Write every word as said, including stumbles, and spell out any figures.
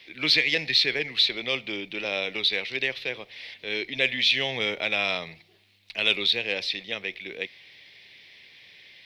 lozérienne des Cévennes ou cévenols de, de la Lozère. Je vais d'ailleurs faire euh, une allusion euh, à, la, à la Lozère et à ses liens avec le... Avec